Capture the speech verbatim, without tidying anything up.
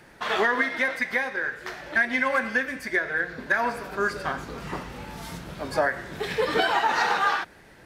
where we'd get together. And you know, in living together, that was the first time. I'm sorry.